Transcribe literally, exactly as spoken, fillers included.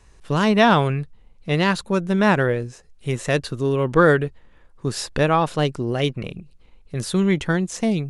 "Fly down and ask what the matter is," he said to the little bird, who sped off like lightning and soon returned saying,